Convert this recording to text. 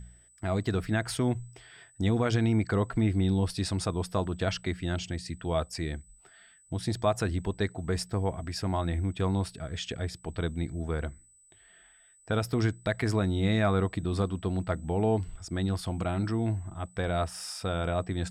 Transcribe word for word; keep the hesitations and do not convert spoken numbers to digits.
Ahojte do Finaxu. Neuváženými krokmi v minulosti som sa dostal do ťažkej finančnej situácie. Musím splácať hypotéku bez toho, aby som mal nehnuteľnosť a ešte aj spotrebný úver. Teraz to už je také zle nie, ale roky dozadu tomu tak bolo. Zmenil som branžu a teraz relatívne